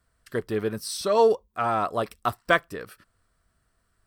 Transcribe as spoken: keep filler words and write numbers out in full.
descriptive, and it's so uh, like effective.